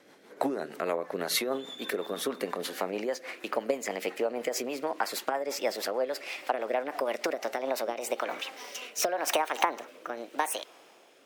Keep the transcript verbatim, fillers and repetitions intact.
acudan a la vacunación y que lo consulten con sus familias y convenzan efectivamente a sí mismo, a sus padres y a sus abuelos para lograr una cobertura total en los hogares de Colombia. Solo nos queda faltando, con base